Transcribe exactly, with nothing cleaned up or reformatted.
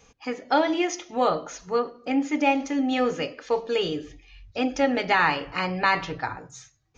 His earliest works were incidental music for plays, intermedi and madrigals.